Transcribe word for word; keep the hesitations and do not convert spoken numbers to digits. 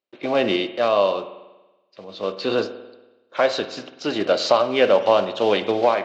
因为你要怎么说，就是开始自自己的商业的话，你作为一个外